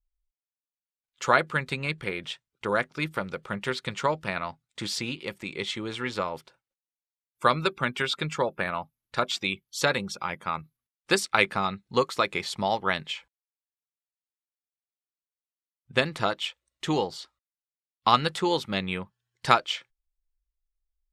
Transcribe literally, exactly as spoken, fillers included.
Try printing a page directly from the printer's control panel to see if the issue is resolved. From the printer's control panel, touch the Settings icon. This icon looks like a small wrench. Then touch Tools. On the Tools menu, touch